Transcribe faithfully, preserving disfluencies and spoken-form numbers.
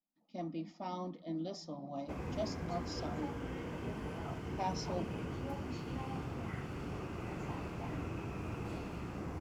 can be found in Lisselway, just outside Castle